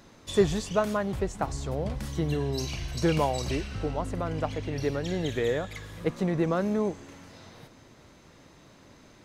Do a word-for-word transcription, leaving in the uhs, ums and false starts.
C'est juste une manifestation qui nous demande, pour moi c'est une affaire qui nous demande l'univers et qui nous demande nous